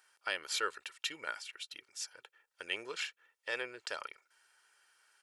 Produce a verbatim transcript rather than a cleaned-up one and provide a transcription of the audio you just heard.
I am a servant of two masters, Stephen said, an English and an Italian.